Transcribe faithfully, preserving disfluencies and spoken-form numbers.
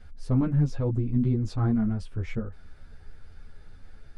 Someone has held the Indian sign on us for sure.